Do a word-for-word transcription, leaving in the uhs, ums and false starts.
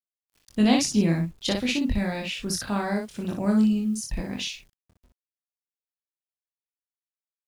The next year, Jefferson Parish was carved from the Orleans Parish.